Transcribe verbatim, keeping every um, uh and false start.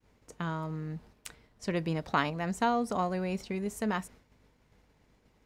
um, sort of been applying themselves all the way through the semester.